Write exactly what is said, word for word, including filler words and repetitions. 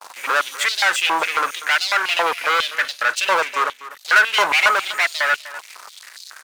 விருச்சிக ராசி என்பவர்களுக்கு கணவன் மனைவி இடையே ஏற்பட்ட பிரச்சனைகள் தீரும். குழந்தை மரம் எதிர்பார்ப்பவர்கள்